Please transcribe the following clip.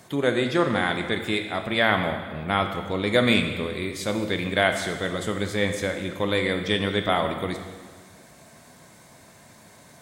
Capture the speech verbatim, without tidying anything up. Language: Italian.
lettura dei giornali, perché apriamo un altro collegamento e saluto e ringrazio per la sua presenza il collega Eugenio De Paoli,